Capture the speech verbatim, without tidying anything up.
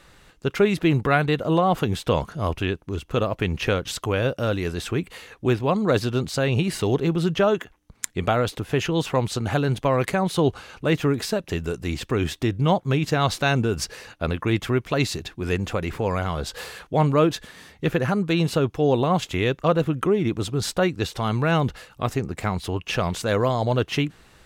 The tree's been branded a laughingstock after it was put up in Church Square earlier this week, with one resident saying he thought it was a joke. Embarrassed officials from St Helens Borough Council later accepted that the spruce did not meet our standards and agreed to replace it within twenty-four hours. One wrote, "If it hadn't been so poor last year, I'd have agreed it was a mistake this time round. I think the council chanced their arm on a cheap